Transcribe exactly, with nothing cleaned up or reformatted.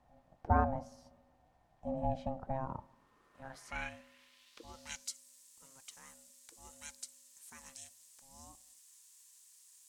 Promise in Haitian Creole. You'll say, promet. One more time. Promet. Affirmative.